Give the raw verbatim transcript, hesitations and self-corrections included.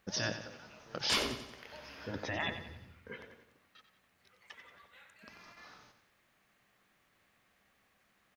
What's that? Oh shit. What's that?